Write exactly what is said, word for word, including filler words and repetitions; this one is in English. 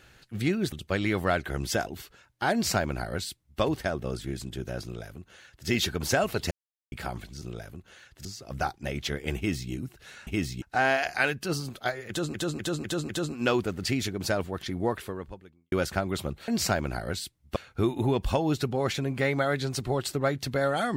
Views by Leo Varadkar himself and Simon Harris both held those views in two thousand eleven. The Taoiseach himself attended conferences in eleven of that nature in his youth, his youth. Uh, and it doesn't, it doesn't, it doesn't, it doesn't, it doesn't, it doesn't note that the Taoiseach himself actually worked for Republican U S Congressman and Simon Harris, who who opposed abortion and gay marriage and supports the right to bear arms.